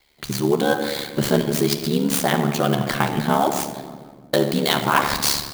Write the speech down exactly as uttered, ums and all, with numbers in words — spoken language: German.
Episode befinden sich Dean, Sam und John im Krankenhaus. Äh, Dean erwacht